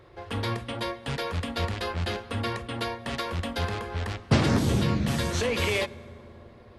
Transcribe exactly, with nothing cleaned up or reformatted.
Say, kid.